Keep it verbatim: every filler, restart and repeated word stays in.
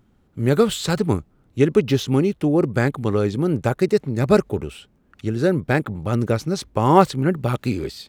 مےٚ گوٚو صدمہ ییٚلہ بہٕ جسمٲنی طور بینک ملٲزمن دکہٕ دِتھ نیبر کوٚڈس ییٚلہ زن بینک بند گژھنس پانژھ منٹ باقی ٲسۍ